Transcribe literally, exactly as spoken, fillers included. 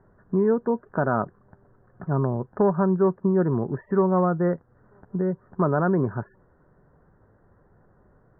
乳幼頭期からあの頭半上筋よりも後ろ側で、で、まあ、斜めに走